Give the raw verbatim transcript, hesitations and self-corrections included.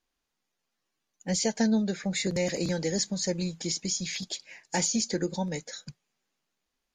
Un certain nombre de fonctionnaires ayant des responsabilités spécifiques assistent le grand maître.